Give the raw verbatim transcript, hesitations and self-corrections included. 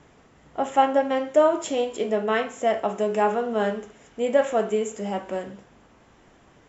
a fundamental change in the mindset of the government needed for this to happen